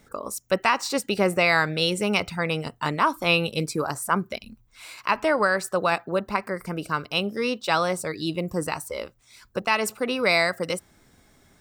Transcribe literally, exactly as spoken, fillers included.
But that's just because they are amazing at turning a nothing into a something. At their worst, the woodpecker can become angry, jealous, or even possessive. But that is pretty rare for this